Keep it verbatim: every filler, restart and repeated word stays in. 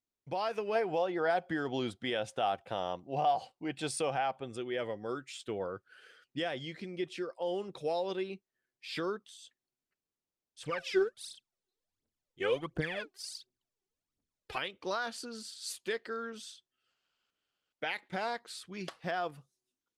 By the way, while you're at beer blues b s dot com, well, it just so happens that we have a merch store. Yeah, you can get your own quality shirts, sweatshirts, yoga pants, pint glasses, stickers, backpacks. We have